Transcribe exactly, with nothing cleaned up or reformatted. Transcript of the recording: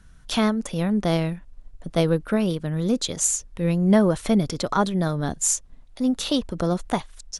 camped here and there, but they were grave and religious, bearing no affinity to other nomads, and incapable of theft.